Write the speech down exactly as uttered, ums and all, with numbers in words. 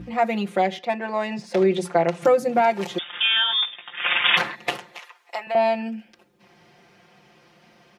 didn't have any fresh tenderloins, so we just got a frozen bag, which is... And then